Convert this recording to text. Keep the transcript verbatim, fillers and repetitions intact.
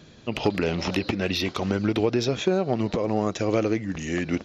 Un problème, vous dépénalisez quand même le droit des affaires en nous parlant à intervalles réguliers de